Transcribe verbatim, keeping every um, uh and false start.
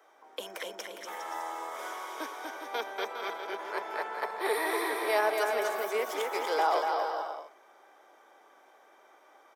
Ingrid. Ihr habt das nicht wirklich geglaubt.